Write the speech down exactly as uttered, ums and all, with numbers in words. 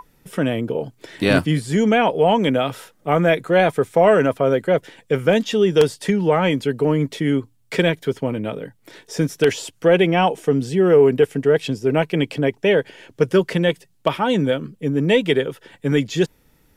different angle. Yeah. And if you zoom out long enough on that graph or far enough on that graph, eventually those two lines are going to connect with one another. Since they're spreading out from zero in different directions, they're not going to connect there, but they'll connect behind them in the negative, and they just